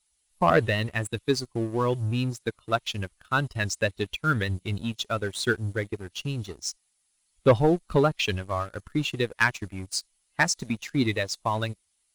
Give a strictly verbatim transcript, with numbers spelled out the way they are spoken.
Far, then, as the physical world means the collection of contents that determine in each other certain regular changes, the whole collection of our appreciative attributes has to be treated as falling